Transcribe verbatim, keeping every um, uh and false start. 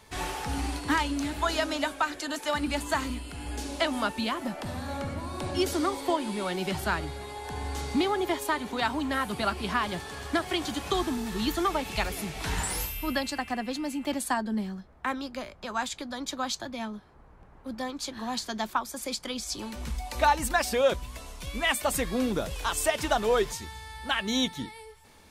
Rainha, foi a melhor parte do seu aniversário. É uma piada? Isso não foi o meu aniversário. Meu aniversário foi arruinado pela pirralha na frente de todo mundo. E isso não vai ficar assim. O Dante tá cada vez mais interessado nela. Amiga, eu acho que o Dante gosta dela. O Dante gosta da falsa seiscentos e trinta e cinco. Cali Smash Up! Nesta segunda, às sete da noite, na Nick.